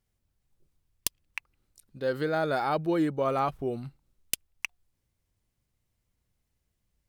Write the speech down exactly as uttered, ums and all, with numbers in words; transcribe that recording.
Ɖevi la le abo yibɔ la ƒom.